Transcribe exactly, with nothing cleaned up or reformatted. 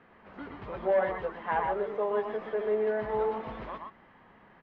wards of having a solar system in your home.